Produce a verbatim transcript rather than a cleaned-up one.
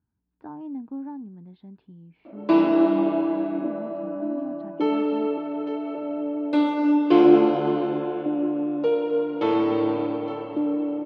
噪音能够让你们的身体虚弱，